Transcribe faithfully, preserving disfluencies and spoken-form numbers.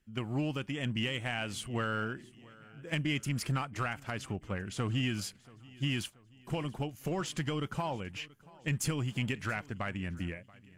the rule that the N B A has where N B A teams cannot draft high school players. So he is he is quote unquote forced to go to college until he can get drafted by the N B A.